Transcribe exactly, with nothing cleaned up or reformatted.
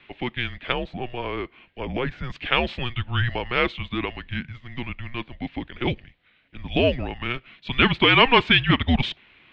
a fucking counselor, my my licensed counseling degree, my master's that I'm gonna get isn't gonna do nothing but fucking help me in the long run, man. So never start. And I'm not saying you have to go to school.